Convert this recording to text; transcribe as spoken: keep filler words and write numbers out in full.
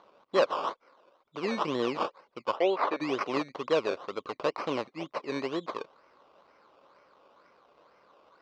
Yes. The reason is that the whole city is linked together for the protection of each individual.